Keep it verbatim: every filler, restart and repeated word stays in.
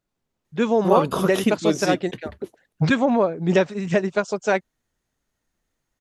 Devant Non, moi, mais il allait tranquille, faire sentir à vas-y. quelqu'un. Devant moi, mais il, a- il allait faire sentir à